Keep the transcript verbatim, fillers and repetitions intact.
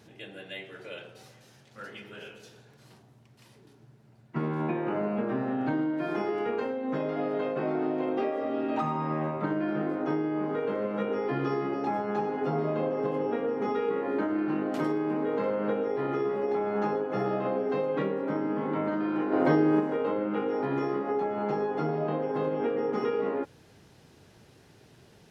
in the neighborhood where he lived.